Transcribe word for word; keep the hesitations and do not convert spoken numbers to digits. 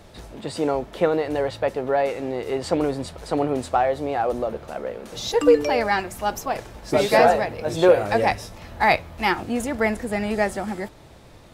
just, you know, killing it in their respective right, and is someone who's someone who inspires me, I would love to collaborate with them. Should we play a round of Celeb Swipe? Are you guys ready? Let's do it. Okay. Yes. All right. Now, use your brains because I know you guys don't have your